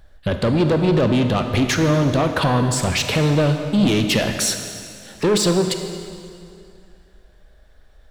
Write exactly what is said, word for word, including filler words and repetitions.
at w w w dot patreon dot com slash Canada E H X. There are several t-